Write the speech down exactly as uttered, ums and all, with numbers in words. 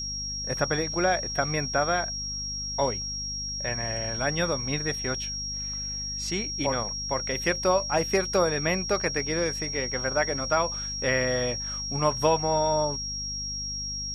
Esta película está ambientada hoy, en el año dos mil dieciocho. Sí y Por, no. Porque hay cierto, hay ciertos elementos que te quiero decir que, que es verdad que he notado eh, unos domos